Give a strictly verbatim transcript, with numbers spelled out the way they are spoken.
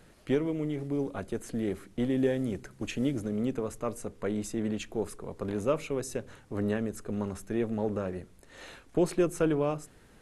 Первым у них был отец Лев или Леонид, ученик знаменитого старца Паисия Величковского, подвязавшегося в Нямецком монастыре в Молдавии. После отца Льва